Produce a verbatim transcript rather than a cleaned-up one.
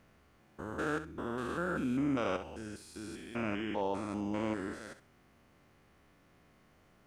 No, this is